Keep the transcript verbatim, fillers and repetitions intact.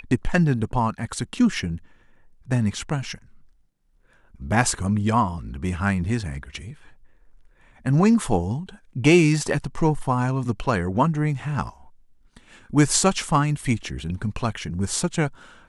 dependent upon execution than expression. Bascom yawned behind his handkerchief, and Wingfold gazed at the profile of the player, wondering how, with such fine features and complexion, with such a